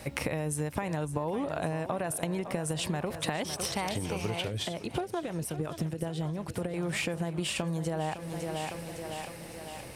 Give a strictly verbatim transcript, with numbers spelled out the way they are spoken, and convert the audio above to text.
z Final Bowl oraz Emilkę ze Szmerów. Cześć. Cześć. Dzień dobry, cześć. I porozmawiamy sobie o tym wydarzeniu, które już w najbliższą niedzielę